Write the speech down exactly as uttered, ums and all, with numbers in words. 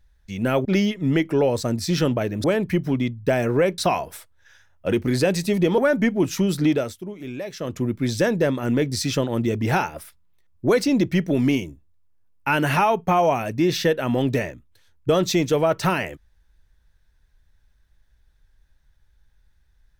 now make laws and decisions by them. When people they direct self, a representative, them, when people choose leaders through election to represent them and make decisions on their behalf, what the people mean and how power they shared among them don't change over time.